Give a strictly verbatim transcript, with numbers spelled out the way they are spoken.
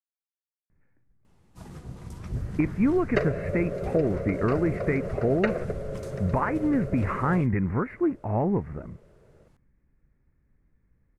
If you look at the state polls, the early state polls, Biden is behind in virtually all of them.